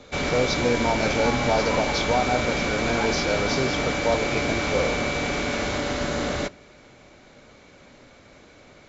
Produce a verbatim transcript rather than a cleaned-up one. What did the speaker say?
closely monitored by the Botswana Veterinary Services for quality control.